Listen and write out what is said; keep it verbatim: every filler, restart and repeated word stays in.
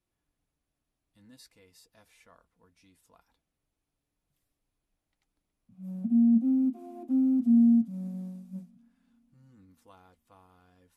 in this case F sharp or G flat. Mm, flat five,